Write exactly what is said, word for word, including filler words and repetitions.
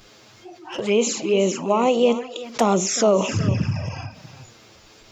This is why it does so.